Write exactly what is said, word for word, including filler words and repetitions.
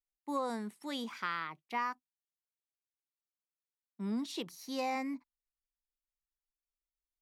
半歲下則五十仙